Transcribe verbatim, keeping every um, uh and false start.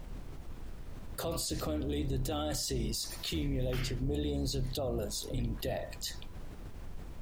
Consequently, the diocese accumulated millions of dollars in debt.